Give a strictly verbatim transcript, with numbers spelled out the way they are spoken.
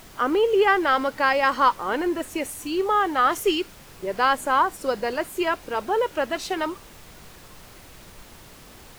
Amelia नामकायाः आनन्दस्य सीमा नासीत् यदा सा स्वदलस्य प्रबलप्रदर्शनं